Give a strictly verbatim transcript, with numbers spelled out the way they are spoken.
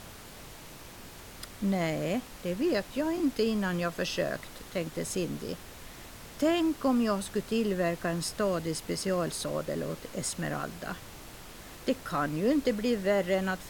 Nej, det vet jag inte innan jag försökt, tänkte Cindy. Tänk om jag skulle tillverka en stadig specialsadel åt Esmeralda. Det kan ju inte bli värre än att